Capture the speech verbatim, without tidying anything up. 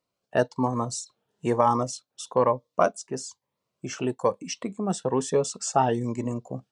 Etmonas Ivanas Skoropadskis išliko ištikimas Rusijos sąjungininku.